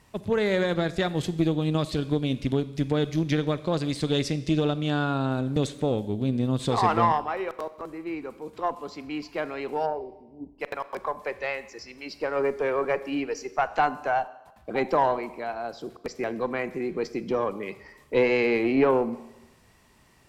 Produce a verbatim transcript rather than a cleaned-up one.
Oppure partiamo subito con i nostri argomenti, puoi, ti puoi aggiungere qualcosa visto che hai sentito la mia, il mio sfogo, quindi non so no, se... No, no, ma io lo condivido, purtroppo si mischiano i ruoli, si mischiano le competenze, si mischiano le prerogative, si fa tanta retorica su questi argomenti di questi giorni e io